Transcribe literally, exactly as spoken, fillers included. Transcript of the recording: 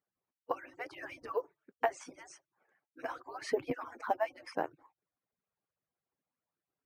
Au lever du rideau, assise, Margot se livre à un travail de femme.